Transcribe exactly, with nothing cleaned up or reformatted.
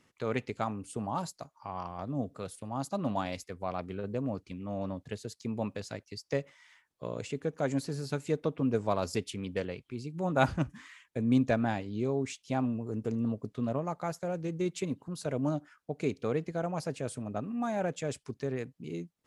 teoretic am suma asta, a, nu, că suma asta nu mai este valabilă de mult timp, nu, nu, trebuie să schimbăm pe site, este, uh, și cred că ajunsese să fie tot undeva la zece mii de lei. Păi zic, bun, dar în mintea mea, eu știam, întâlnindu-mă cu tânărul ăla, că asta era de decenii, cum să rămână, ok, teoretic a rămas aceeași sumă, dar nu mai are aceeași putere, e